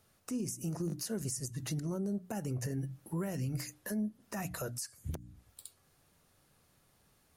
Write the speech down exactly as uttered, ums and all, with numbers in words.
These include services between London Paddington, Reading and Didcot.